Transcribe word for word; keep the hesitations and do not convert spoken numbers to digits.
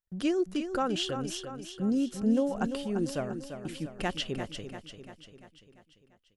Guilty conscience needs no accuser if you catch him at it.